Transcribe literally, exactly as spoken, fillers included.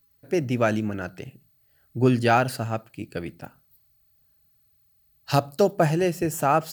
پہ دیوالی مناتے ہیں۔ گلزار صاحب کی کویتا۔ ہفتوں پہلے سے صاف